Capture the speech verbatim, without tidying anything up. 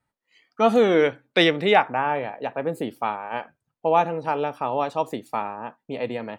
ก็คือธีมที่อยากได้อ่ะอยากได้เป็นสีฟ้าเพราะว่าทั้งฉันและเขาอ่ะชอบสีฟ้ามีไอเดียไหม